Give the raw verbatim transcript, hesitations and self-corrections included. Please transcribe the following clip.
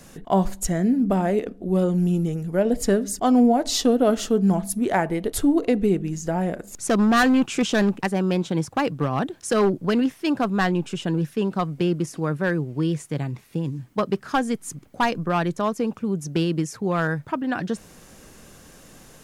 often by well-meaning relatives, on what should or should not be added to a baby's diet. So malnutrition, as I mentioned, is quite broad. So when we think of malnutrition, we think of babies who are very wasted and thin. But because it's quite broad, it also includes babies who are probably not just